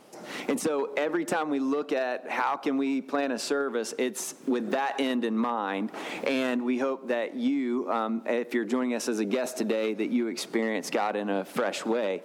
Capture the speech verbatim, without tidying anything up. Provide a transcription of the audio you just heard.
And so every time we look at how can we plan a service, it's with that end in mind. And we hope that you, um, if you're joining us as a guest today, that you experience God in a fresh way.